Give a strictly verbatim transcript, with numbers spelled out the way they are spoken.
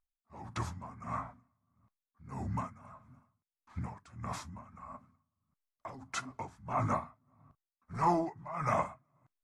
Out of mana. No mana. Not enough mana. Out of mana. No mana.